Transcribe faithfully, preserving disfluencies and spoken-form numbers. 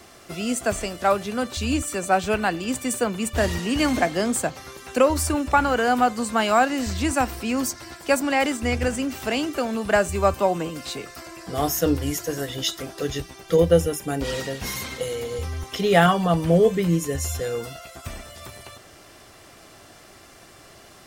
Revista Central de Notícias, a jornalista e sambista Lilian Bragança trouxe um panorama dos maiores desafios que as mulheres negras enfrentam no Brasil atualmente. Nós sambistas, a gente tentou de todas as maneiras é, criar uma mobilização